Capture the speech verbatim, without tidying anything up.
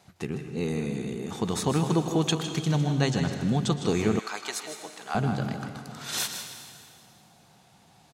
ってる、えー、ほどそれほど硬直的な問題じゃなくて、もうちょっといろいろ解決方法ってのあるんじゃないかと